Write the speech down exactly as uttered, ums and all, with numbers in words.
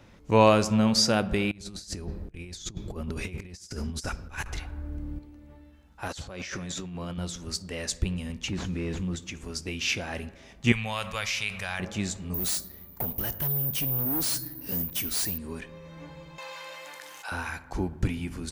Vós não sabeis o seu preço quando regressamos à pátria. As paixões humanas vos despem antes mesmo de vos deixarem, de modo a chegardes nus, completamente nus ante o Senhor. Ah, cobri-vos